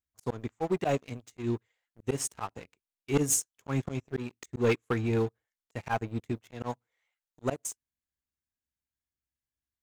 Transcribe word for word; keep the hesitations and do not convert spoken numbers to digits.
So before we dive into this topic, is twenty twenty-three too late for you to have a YouTube channel? Let's